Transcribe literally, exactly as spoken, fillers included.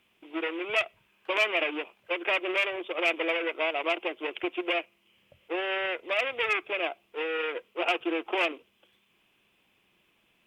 guranimo kala marayo dadka meel u socdaan balaba yaqaan abaartaas waa iska jida ee maalin dheeraatana ee waxa jiray kuwan